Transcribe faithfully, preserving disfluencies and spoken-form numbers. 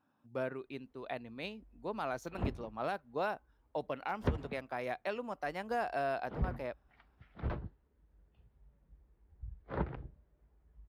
baru into anime, gue malah seneng gitu loh. Malah gue open arms untuk yang kayak, eh lu mau tanya nggak? Uh, atau nggak kayak